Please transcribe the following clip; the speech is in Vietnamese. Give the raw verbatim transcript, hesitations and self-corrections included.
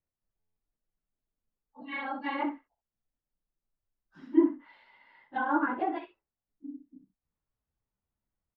Ok, ok. Rồi hỏi tiếp đi.